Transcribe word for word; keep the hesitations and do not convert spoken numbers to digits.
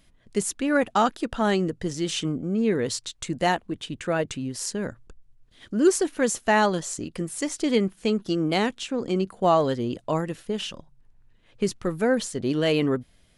the spirit occupying the position nearest to that which he tried to usurp. Lucifer's fallacy consisted in thinking natural inequality artificial. His perversity lay in rebellion